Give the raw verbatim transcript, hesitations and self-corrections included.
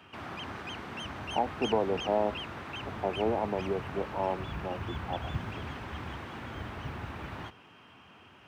هرچه بالاتر به فضای عملیاتی آن نزدیک‌تر هستیم.